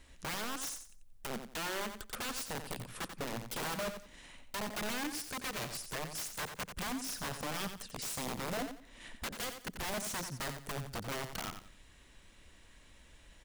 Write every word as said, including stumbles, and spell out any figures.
Thus, a bold cross-looking footman gathered and announced to the residents that the prince was not receivable, but that the prince's bed to the water.